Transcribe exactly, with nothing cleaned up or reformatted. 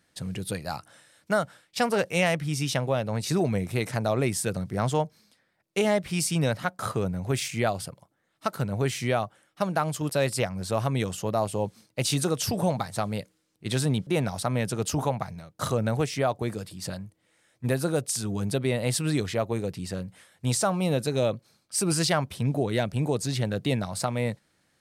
什么就最大。那像这个 A I P C 相关的东西，其实我们也可以看到类似的东西，比方说 A I P C 呢，它可能会需要什么？它可能会需要，他们当初在讲的时候，他们有说到说，哎，其实这个触控板上面，也就是你电脑上面的这个触控板呢，可能会需要规格提升。你的这个指纹这边，哎，是不是有需要规格提升？你上面的这个是不是像苹果一样？苹果之前的电脑上面